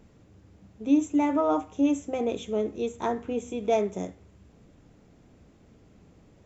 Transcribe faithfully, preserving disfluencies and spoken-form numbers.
this level of case management is unprecedented